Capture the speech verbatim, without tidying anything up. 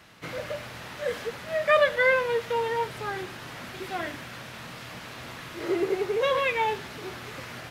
You got a bird on my shoulder. I'm sorry. I'm sorry. Oh my gosh.